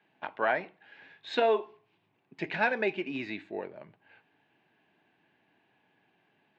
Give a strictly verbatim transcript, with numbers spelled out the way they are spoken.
right? So to kind of make it easy for them,